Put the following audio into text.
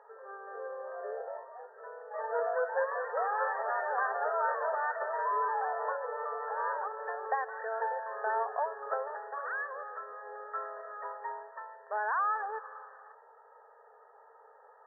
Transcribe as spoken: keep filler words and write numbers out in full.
But all